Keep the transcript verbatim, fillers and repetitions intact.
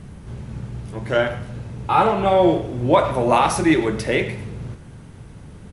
Okay? I don't know what velocity it would take